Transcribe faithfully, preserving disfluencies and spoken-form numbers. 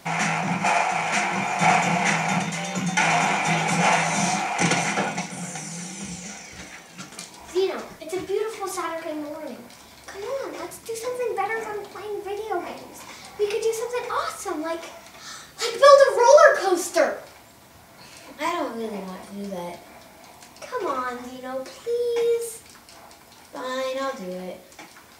Zeno, it's a beautiful Saturday morning. Come on, let's do something better than playing video games. We could do something awesome, like, like build a roller coaster. I don't really want to do that. Come on, Zeno, please. Fine, I'll do it.